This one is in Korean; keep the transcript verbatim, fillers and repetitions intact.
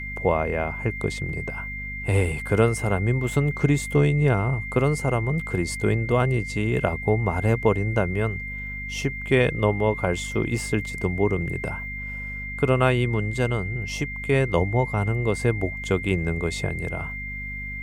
보아야 할 것입니다. 에이, 그런 사람이 무슨 그리스도인이야. 그런 사람은 그리스도인도 아니지 라고 말해버린다면 쉽게 넘어갈 수 있을지도 모릅니다. 그러나 이 문제는 쉽게 넘어가는 것에 목적이 있는 것이 아니라